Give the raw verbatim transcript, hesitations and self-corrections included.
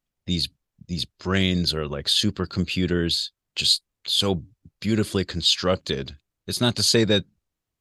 these these brains are like supercomputers, just so beautifully constructed. It's not to say that